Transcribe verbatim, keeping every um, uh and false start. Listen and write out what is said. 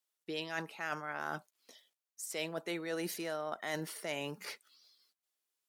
being on camera, saying what they really feel and think,